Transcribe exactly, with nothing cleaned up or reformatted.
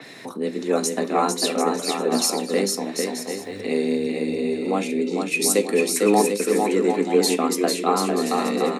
Des vidéos Instagram sur la santé, santé, et moi je lui dis, moi je sais que c'est bon de publier des vidéos sur Instagram,